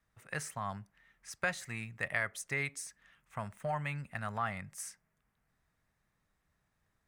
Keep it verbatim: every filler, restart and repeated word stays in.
of Islam, especially the Arab states, from forming an alliance.